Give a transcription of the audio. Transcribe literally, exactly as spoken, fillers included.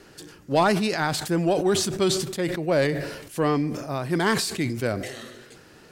why he asked them, what we're supposed to take away from uh, him asking them.